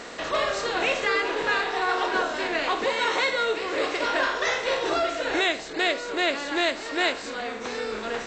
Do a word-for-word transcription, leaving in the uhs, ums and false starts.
Closer! Stand back now, I'm not doing it! I'll put my head over it! Miss, miss, miss, miss, miss!